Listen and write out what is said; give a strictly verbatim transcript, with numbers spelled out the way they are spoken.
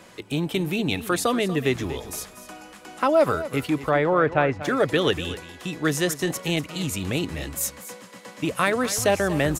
inconvenient for some individuals. However, if you prioritize durability, heat resistance, and easy maintenance, the Irish Setter men's